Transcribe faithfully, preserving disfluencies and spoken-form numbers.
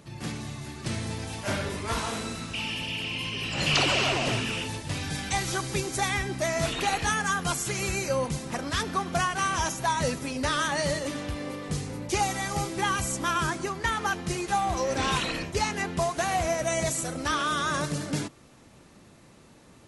El shopping center quedará vacío, Hernán comprará hasta el final. Quiere un plasma y una batidora, tiene poderes Hernán.